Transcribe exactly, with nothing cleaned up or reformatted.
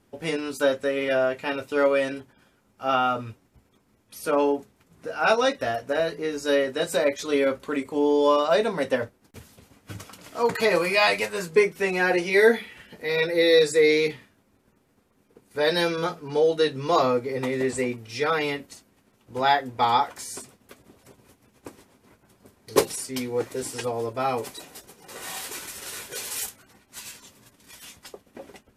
pins that they uh, kind of throw in. Um, so I like that. That is a that's actually a pretty cool uh, item right there. Okay, we gotta get this big thing out of here, and it is a Venom molded mug, and it is a giant black box. Let's see what this is all about.